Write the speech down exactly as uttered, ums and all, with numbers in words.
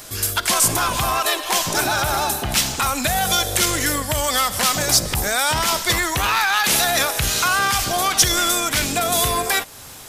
I cross my heart and hope to love. I'll never do you wrong, I promise. I'll be right there. I want you to know me.